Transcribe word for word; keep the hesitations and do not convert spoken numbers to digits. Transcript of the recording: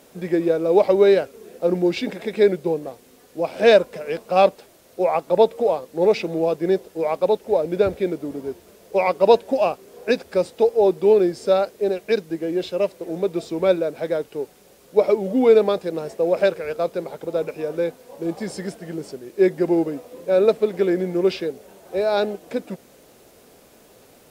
digayaala waxa weeyaan aanu mooshinka ka keeni doonaa waa xeerka ciqaabta oo caqabad ku ah nolosha muwaadiniinta oo caqabad ku ah nidaamkeena dawladeed oo caqabad ku ah cid kasta oo doonaysa in cirdiga iyo sharafta ummadda Soomaaliland hagaagto waxa ugu weyn maanta in haysta waa xeerka ciqaabta maxkamadda dhexyaale nineteen sixty la sameeyay ee gaboobay aan la falgalaynin nolosheen ee aan ka